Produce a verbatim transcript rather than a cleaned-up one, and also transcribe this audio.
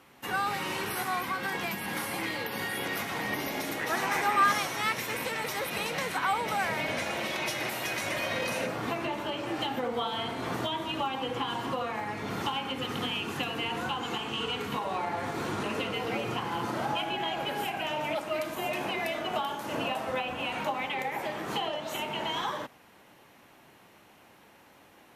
The top scorer. Five isn't playing, so that's followed by eight and four. Those are the three tops. If you'd like to check out your sports players, they're in the box in the upper right-hand corner. So check them out.